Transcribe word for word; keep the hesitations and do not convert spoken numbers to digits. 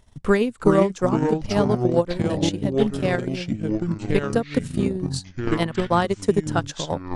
Brave girl dropped the pail of water that she had been carrying, picked up the fuse, and applied it to the touch hole.